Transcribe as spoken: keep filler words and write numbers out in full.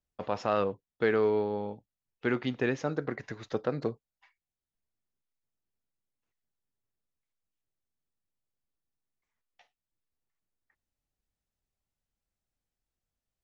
ha pasado, pero, pero qué interesante porque te gustó tanto.